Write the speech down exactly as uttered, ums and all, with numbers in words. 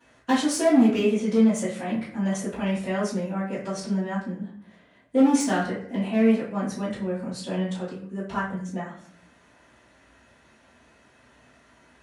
"I shall certainly be easy to dinner," said Frank, "unless the pony fails me or I get lost on the mountain." Then he started, and Harriet at once went to work on Stone and Toddy with a pipe in his mouth.